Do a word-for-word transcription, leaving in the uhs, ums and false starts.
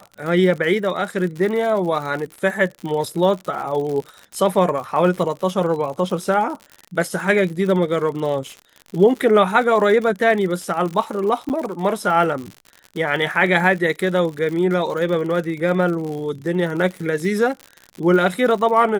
هي بعيدة وآخر الدنيا، وهنتفحت مواصلات أو سفر حوالي تلتاشر اربعتاشر ساعة، بس حاجة جديدة ما جربناش. وممكن لو حاجة قريبة تاني بس على البحر الأحمر، مرسى علم. يعني حاجة هادية كده وجميلة، قريبة من وادي جمل، والدنيا هناك لذيذة. والأخيرة طبعا